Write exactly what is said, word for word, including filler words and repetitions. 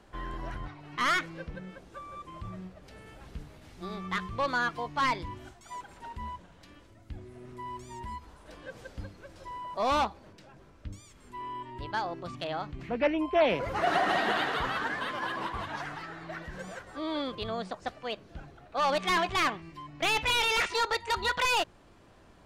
Ha? Hmm, takbo mga kupal. Oh! Diba, ubos kayo? Magaling ka eh! Hmm, tinusok sa puwit. Oh, wait lang, wait lang! Pre, pre, relax nyo, butlog nyo, pre!